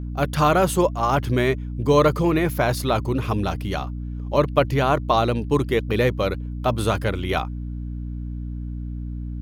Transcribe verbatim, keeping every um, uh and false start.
अठारह सौ आठ में गोरखों ने फैसलाकुन हमला किया और पटियार पालमपुर के किले पर कब्जा कर लिया।